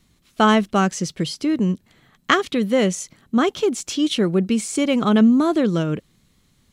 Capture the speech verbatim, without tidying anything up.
five boxes per student. After this, my kid's teacher would be sitting on a mother load.